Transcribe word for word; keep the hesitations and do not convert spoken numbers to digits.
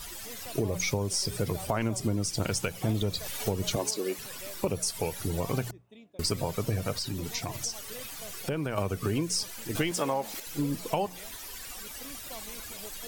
Olaf Scholz, the federal finance minister, as their candidate for the chancellery, but that's for what other is about that they have absolutely no chance. Then there are the Greens. The Greens are now out